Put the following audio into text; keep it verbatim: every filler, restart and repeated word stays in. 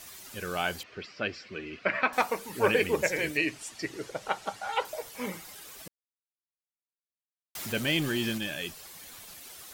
it arrives precisely when, it, needs when it needs to. The main reason I